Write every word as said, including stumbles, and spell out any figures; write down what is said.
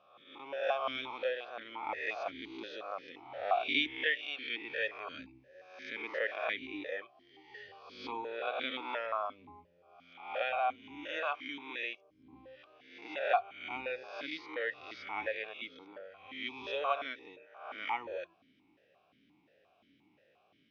eight thirty to twenty-one. seven forty-five a m So, nagkaroon na parang hindi accumulate. Kaya, ang sa Discord is nalagay na dito na yung zone natin, R one.